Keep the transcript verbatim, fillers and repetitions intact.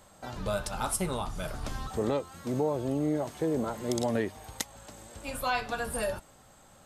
But uh, I've seen a lot better. So look, you boys in New York City might need one of these. He's like, what is it?